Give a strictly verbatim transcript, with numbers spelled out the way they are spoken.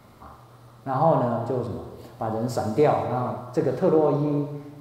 然后呢就什么把人闪掉，然后这个特洛伊